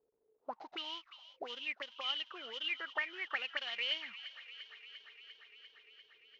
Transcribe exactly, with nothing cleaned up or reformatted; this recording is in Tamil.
ஒரு லிட்டர் பாலுக்கு ஒரு லிட்டர் தண்ணியை கலக்குறாரு.